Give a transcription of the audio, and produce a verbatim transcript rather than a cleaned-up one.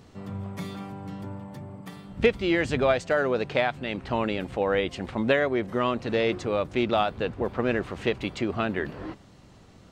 fifty years ago, I started with a calf named Tony in four H, and from there we've grown today to a feedlot that we're permitted for fifty-two hundred.